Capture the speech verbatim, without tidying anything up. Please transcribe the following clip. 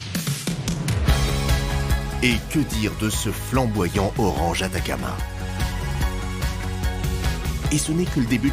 Et que dire de ce flamboyant orange Atacama? Et ce n'est que le début